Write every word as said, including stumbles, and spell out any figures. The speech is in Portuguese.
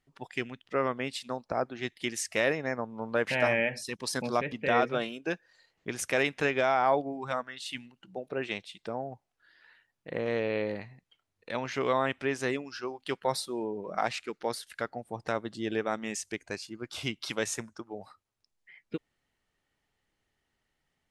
porque muito provavelmente não tá do jeito que eles querem, né? Não, não deve estar É, cem por cento com lapidado certeza. ainda. Eles querem entregar algo realmente muito bom pra gente. Então, é, é um jogo, é uma empresa aí, um jogo que eu posso, acho que eu posso ficar confortável de elevar minha expectativa, que, que vai ser muito bom.